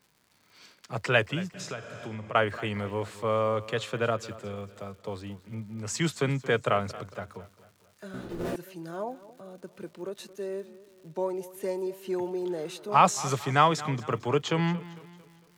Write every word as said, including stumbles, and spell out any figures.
атлети, след като направиха име в uh, Кетч Федерацията, този насилствен театрален спектакъл? Добре, за финал а, да препоръчате бойни сцени, филми, нещо. Аз за финал искам да препоръчам